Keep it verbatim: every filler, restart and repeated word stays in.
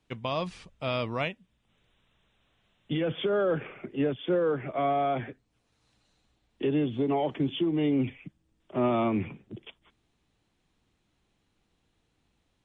above, uh, right? Yes, sir. Yes, sir. Uh, it is an all-consuming um,